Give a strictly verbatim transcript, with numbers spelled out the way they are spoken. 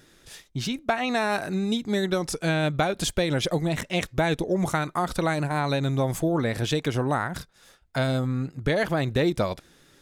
Je ziet bijna niet meer dat uh, buitenspelers ook echt, echt buitenom gaan, achterlijn halen en hem dan voorleggen. Zeker zo laag. Um, Bergwijn deed dat.